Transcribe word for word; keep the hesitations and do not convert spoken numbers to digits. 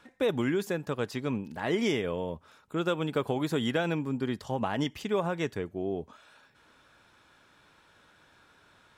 택배 물류센터가 지금 난리예요. 그러다 보니까 거기서 일하는 분들이 더 많이 필요하게 되고